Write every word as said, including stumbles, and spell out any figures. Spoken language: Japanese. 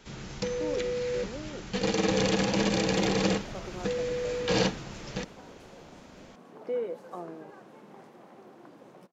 で、あの